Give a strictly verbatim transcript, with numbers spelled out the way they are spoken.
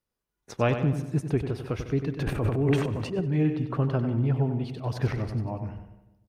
Zweitens ist durch das verspätete Verbot von Tiermehl die Kontaminierung nicht ausgeschlossen worden.